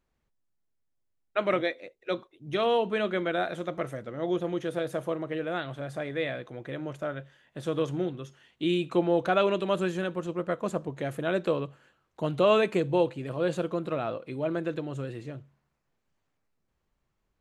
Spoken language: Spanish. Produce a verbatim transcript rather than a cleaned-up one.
No, pero que eh, lo- yo opino que en verdad eso está perfecto. A mí me gusta mucho esa, esa forma que ellos le dan, o sea, esa idea de cómo quieren mostrar esos dos mundos. Y como cada uno toma sus decisiones por su propia cosa, porque al final de todo, con todo de que Bucky dejó de ser controlado, igualmente él tomó su decisión.